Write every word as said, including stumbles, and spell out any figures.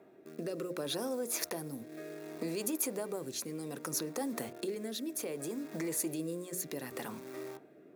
Добро пожаловать в Тану. Введите добавочный номер консультанта или нажмите один для соединения с оператором.